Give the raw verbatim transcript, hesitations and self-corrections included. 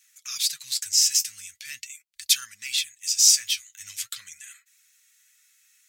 With obstacles consistently impending, determination is essential in overcoming them.